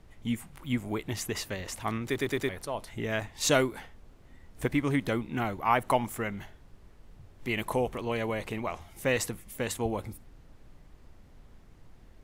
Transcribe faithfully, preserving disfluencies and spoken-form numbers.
You've you've witnessed this firsthand. It's odd. Yeah. So, for people who don't know, I've gone from being a corporate lawyer working, well, first of first of all working